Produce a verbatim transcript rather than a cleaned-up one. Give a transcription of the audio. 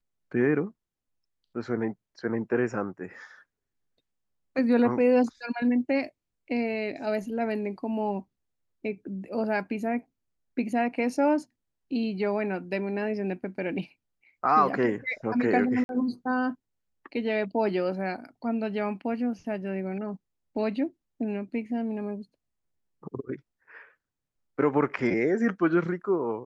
pero pues suena, in- suena interesante. Pues yo la he Aun- pedido así normalmente, eh, a veces la venden como, eh, o sea, pizza, pizza de quesos y yo, bueno, deme una adición de pepperoni y Ah, ok, ya, porque a ok, mí casi no ok. me gusta que lleve pollo, o sea, cuando llevan pollo, o sea, yo digo, no, pollo en una pizza a mí no me gusta. Uy, pero ¿por qué? Si el pollo es rico.